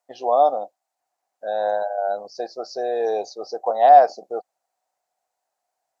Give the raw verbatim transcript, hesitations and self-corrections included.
Tijuana. É, não sei se você, se você conhece.